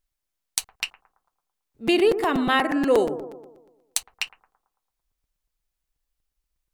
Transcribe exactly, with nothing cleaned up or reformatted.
Birika mar lowo.